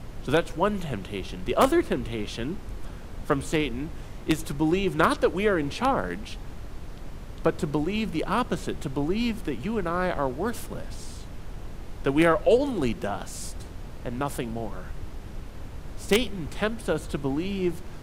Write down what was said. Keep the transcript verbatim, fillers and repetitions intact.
So that's one temptation. The other temptation from Satan is to believe not that we are in charge, but to believe the opposite, to believe that you and I are worthless, that we are only dust and nothing more. Satan tempts us to believe